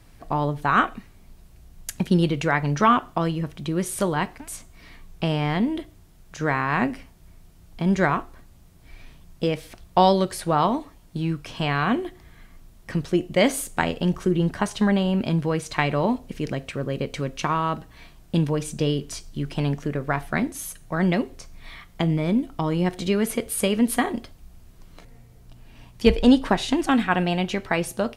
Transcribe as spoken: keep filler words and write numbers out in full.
all of that. If you need to drag and drop, all you have to do is select and drag and drop. If all looks well, you can complete this by including customer name, invoice title. If you'd like to relate it to a job, invoice date, you can include a reference or a note. And then all you have to do is hit save and send. If you have any questions on how to manage your price book